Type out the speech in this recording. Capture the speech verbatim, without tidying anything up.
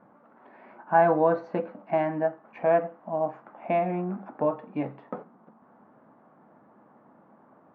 I was sick and tired of hearing about it.